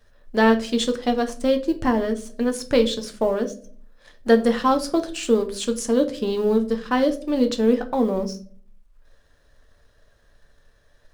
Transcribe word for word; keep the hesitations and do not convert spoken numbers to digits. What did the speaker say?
that he should have a stately palace and a spacious forest, that the household troops should salute him with the highest military honors.